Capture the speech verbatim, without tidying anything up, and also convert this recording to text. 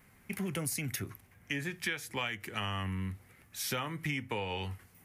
people who don't seem to. Is it just like um, some people